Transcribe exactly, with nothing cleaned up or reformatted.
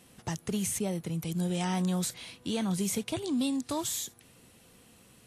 Patricia, de treinta y nueve años, y ella nos dice: ¿qué alimentos